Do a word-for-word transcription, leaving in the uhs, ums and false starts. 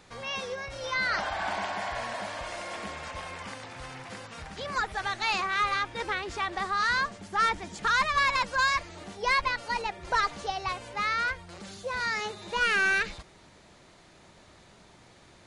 میلیونیا. این مسابقه هر هفته پنجشنبه ها ساعت چهار بعد از ظهر یا به قول با کلاسا شانزده